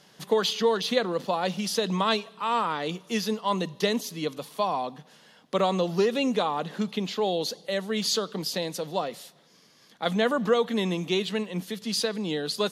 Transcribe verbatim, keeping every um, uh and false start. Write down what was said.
Of course, George, he had a reply. He said, my eye isn't on the density of the fog, but on the living God who controls every circumstance of life. I've never broken an engagement in fifty-seven years. Let's